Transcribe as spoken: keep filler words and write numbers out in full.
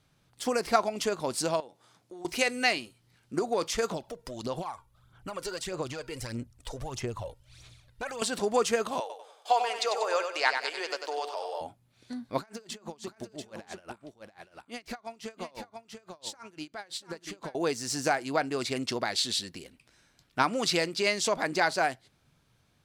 出了跳空缺口之后，五天内如果缺口不补的话，那么这个缺口就会变成突破缺口。那如果是突破缺口，后面就会有两个月的多头哦。嗯、我看这个缺口是补不回来了啦，补不回来了啦。因为跳空缺口，跳空缺口上个礼拜四的缺口位置是在一万六千九百四十点，那目前今天收盘价在